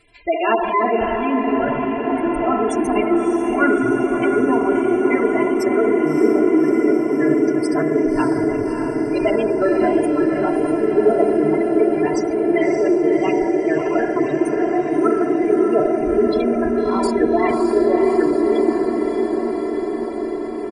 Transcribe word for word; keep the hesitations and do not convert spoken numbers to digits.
that God had a plan for us, and God was trying to perform it, and we don't want to hear that it's early, and we don't want to hear that it's stuck in the top of it. If that means we're going to work about it, we know that we have to get rest, and then when we're back to their heart functions, and we're going to feel, we can cross your back,